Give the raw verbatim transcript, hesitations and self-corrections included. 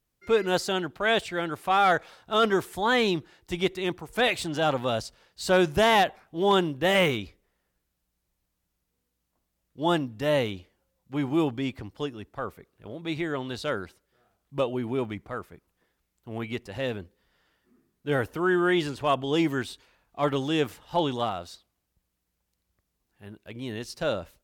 putting us under pressure, under fire, under flame to get the imperfections out of us, so that one day, one day, we will be completely perfect. It won't be here on this earth, but we will be perfect when we get to heaven. There are three reasons why believers are to live holy lives. And again, it's tough.